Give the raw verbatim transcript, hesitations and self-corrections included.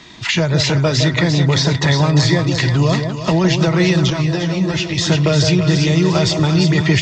فشارە سەربازیەکانی بۆ سەر تایوان زیادی کردووە ئەوەش دەڕێی ئەنجامدانی مەشقی سەربازی و دەریایی و ئاسمانی بێ پێش